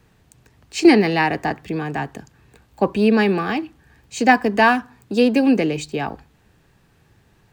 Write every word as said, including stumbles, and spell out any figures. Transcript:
Cine ne le-a arătat prima dată? Copiii mai mari? Și dacă da, ei de unde le știau?